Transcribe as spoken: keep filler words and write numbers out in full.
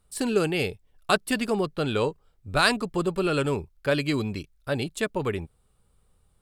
దేశంలోనే అత్యధిక మొత్తంలో బ్యాంకు పొదుపులలను కలిగి ఉంది అని చెప్పబడింది.